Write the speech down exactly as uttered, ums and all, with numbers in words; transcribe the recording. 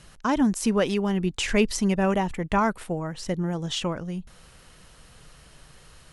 "I don't see what you want to be traipsing about after dark for," said Marilla shortly.